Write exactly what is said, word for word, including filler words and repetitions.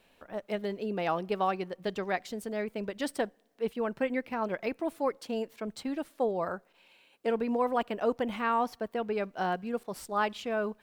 in an email and give all you the, the directions and everything. But just to, if you want to put it in your calendar, April fourteenth from two to four, it'll be more of like an open house, but there'll be a, a beautiful slideshow